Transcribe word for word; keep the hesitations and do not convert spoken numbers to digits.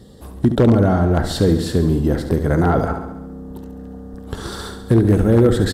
y tomará las seis semillas de granada. El guerrero se